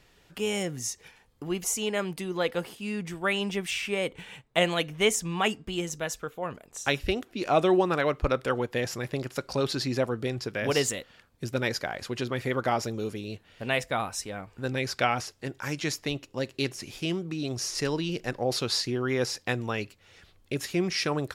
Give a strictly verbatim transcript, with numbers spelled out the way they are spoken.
gives. We've seen him do, like, a huge range of shit, and, like, this might be his best performance. I think the other one that I would put up there with this, and I think it's the closest he's ever been to this. What is it? Is The Nice Guys, which is my favorite Gosling movie. The Nice Guys, yeah. The Nice Guys. And I just think, like, it's him being silly and also serious, and, like, it's him showing